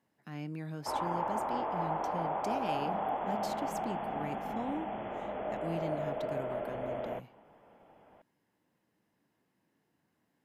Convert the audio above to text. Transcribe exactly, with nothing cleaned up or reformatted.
I am your host, Julia Busby, and today, let's just be grateful that we didn't have to go to work on Monday.